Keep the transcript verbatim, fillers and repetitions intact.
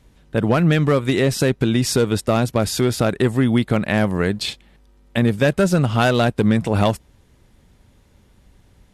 that one member of the S A Police Service dies by suicide every week on average, and if that doesn't highlight the mental health